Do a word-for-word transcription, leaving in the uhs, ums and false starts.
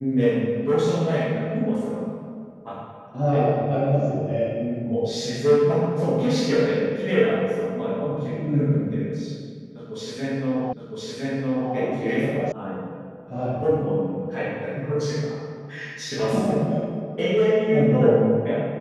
で、どうしようもない海もさ、あって、はい、ありますよね。うん。もう自然、まあ、その景色はね、綺麗なんですよ。まあ、まだけうん。含んでるし、ちょっと自然の、ちょっと自然のね、ああ、綺麗さが、はい、はい。香港に帰った気持ちがしますね。エリアで言うと、うん。いや、